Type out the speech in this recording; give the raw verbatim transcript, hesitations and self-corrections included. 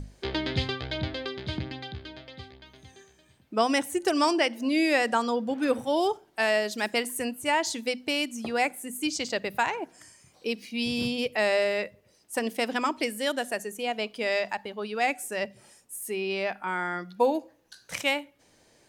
Bon, merci tout le monde d'être venu dans nos beaux bureaux. Euh, je m'appelle Cynthia, je suis V P du U X ici chez Shopify. Et puis, euh, ça nous fait vraiment plaisir de s'associer avec euh, Apéro U X. C'est un beau, très